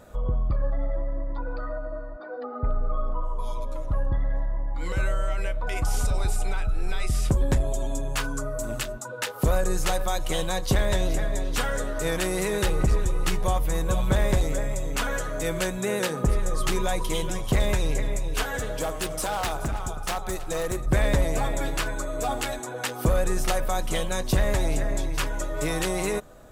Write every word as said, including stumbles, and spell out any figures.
Murder on that beat, so it's not nice. Ooh. For this life I cannot change. In the hills, deep off in the main. Eminem, sweet like candy cane. Drop the top, pop it, let it bang. For this life I cannot change. In the hills.